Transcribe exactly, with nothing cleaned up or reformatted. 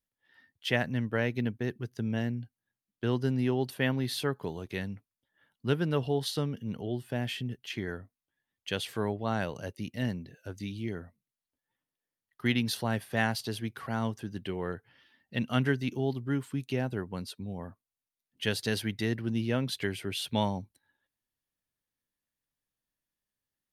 chatting and bragging a bit with the men, building the old family circle again, living the wholesome and old-fashioned cheer, just for a while at the end of the year. Greetings fly fast as we crowd through the door, and under the old roof we gather once more, just as we did when the youngsters were small.